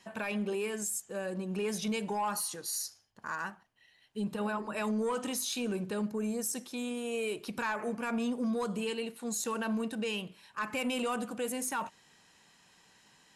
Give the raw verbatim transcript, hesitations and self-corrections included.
para inglês, uh, inglês de negócios, tá? Então é um, é um outro estilo, então por isso que, que para mim o modelo ele funciona muito bem, até melhor do que o presencial.